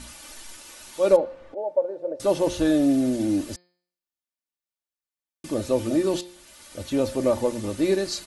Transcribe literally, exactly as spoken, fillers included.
Bueno, hubo partidos amistosos en, en Estados Unidos. Las Chivas fueron a jugar contra Tigres.